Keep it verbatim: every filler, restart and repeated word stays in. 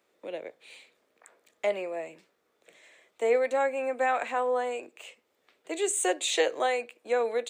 whatever. Anyway, they were talking about how, like, they just said shit like, yo, Rich